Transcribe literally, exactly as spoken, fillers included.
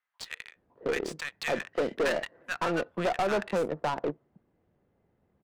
to, to but don't do it. Don't do it. The, the and other the other point of that is